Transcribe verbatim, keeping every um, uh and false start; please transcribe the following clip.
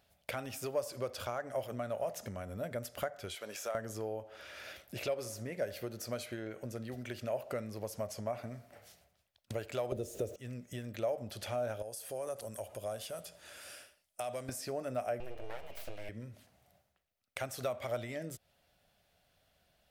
kann ich sowas übertragen, auch in meine Ortsgemeinde, ne? Ganz praktisch, wenn ich sage so, ich glaube, es ist mega, ich würde zum Beispiel unseren Jugendlichen auch gönnen, sowas mal zu machen, weil ich glaube, dass das ihren, ihren Glauben total herausfordert und auch bereichert, aber Mission in der eigenen Gemeinde zu leben, kannst du da Parallelen